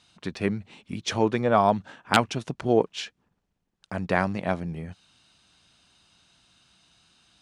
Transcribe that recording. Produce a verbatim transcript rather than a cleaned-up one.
at him, each holding an arm, out of the porch and down the avenue.